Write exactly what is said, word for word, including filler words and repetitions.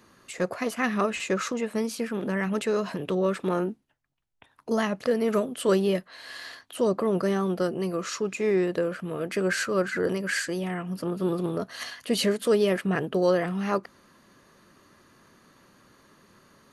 学会计，他还要学数据分析什么的，然后就有很多什么 lab 的那种作业，做各种各样的那个数据的什么这个设置那个实验，然后怎么怎么怎么的，就其实作业是蛮多的，然后还要